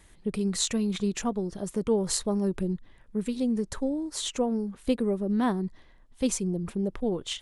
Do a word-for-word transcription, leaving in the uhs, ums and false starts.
looking strangely troubled as the door swung open, revealing the tall, strong figure of a man facing them from the porch.